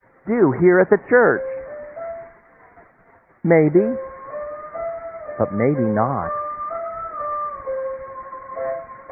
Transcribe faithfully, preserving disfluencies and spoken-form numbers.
do here at the church? Maybe, but maybe not.